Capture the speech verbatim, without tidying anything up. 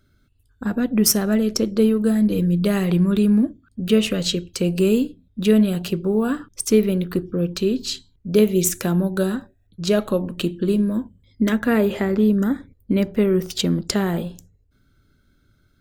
Abaddusi abaleetedde Uganda emidaali mulimu Joshua Cheptegei, John Akibua, Stephen Kiprotich, Davis Kamoga, Jacob Kiplimo, Nakai Halima ne Peruth Chemutai.